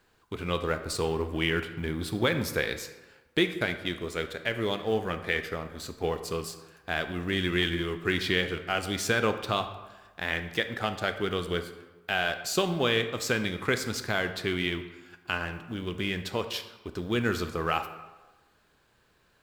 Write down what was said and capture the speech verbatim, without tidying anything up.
with another episode of Weird News Wednesdays. Big thank you goes out to everyone over on Patreon who supports us. Uh, we really, really do appreciate it. As we said up top, and get in contact with us with uh, some way of sending a Christmas card to you, and we will be in touch with the winners of the raffle.